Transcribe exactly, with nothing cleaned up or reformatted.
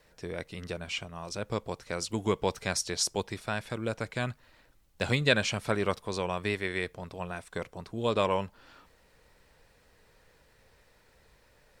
ingyenesen az Apple Podcast, Google Podcast és Spotify felületeken, de ha ingyenesen feliratkozol a double-u double-u double-u pont onlifekör pont hu oldalon,